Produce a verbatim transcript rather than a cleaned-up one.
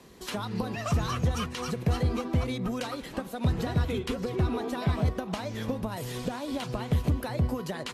शाप बन साजन जब करेंगे तेरी बुराई तब समझ जाना कि तू बेटा मचा रहा है तब भाई ओ भाई दाई या भाई तुम काहे को जाए